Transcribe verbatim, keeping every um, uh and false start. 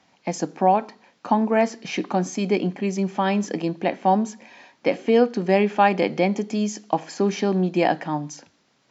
As a prod, Congress should consider increasing fines against platforms that fail to verify the identities of social media accounts.